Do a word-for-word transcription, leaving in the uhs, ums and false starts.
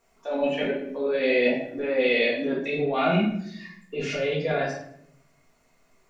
gusta mucho el equipo de, de, de Team One y Faker.